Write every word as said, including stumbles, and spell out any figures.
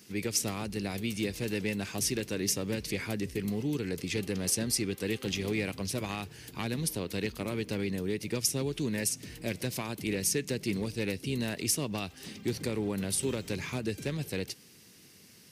بقفص عاد العبيدي أفاد بأن حصيلة الإصابات في حادث المرور الذي جد مساء أمس بالطريق الجهوية رقم سبعة على مستوى طريق الرابطة بين ولاية قفصة وتونس ارتفعت إلى ستة وثلاثين إصابة. يذكر أن صورة الحادث تمثلت